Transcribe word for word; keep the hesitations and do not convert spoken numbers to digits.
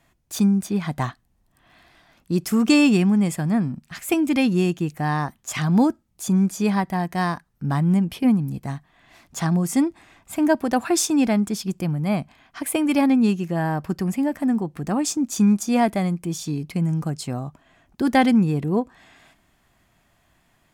진지하다. 이 두 개의 예문에서는 학생들의 얘기가 잠옷 진지하다가 맞는 표현입니다. 잠옷은 생각보다 훨씬이라는 뜻이기 때문에 학생들이 하는 얘기가 보통 생각하는 것보다 훨씬 진지하다는 뜻이 되는 거죠. 또 다른 예로